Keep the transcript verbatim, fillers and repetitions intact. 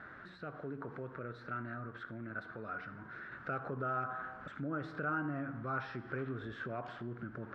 sa koliko potpore od strane Europske unije raspolažemo. Tako da s moje strane vaši prijedlozi su apsolutno potpuno